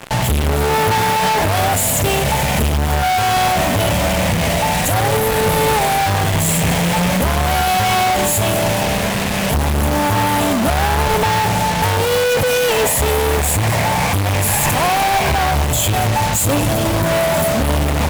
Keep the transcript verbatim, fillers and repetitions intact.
Sing with me.